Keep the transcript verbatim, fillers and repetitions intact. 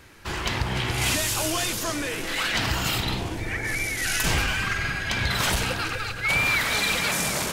Get away from me!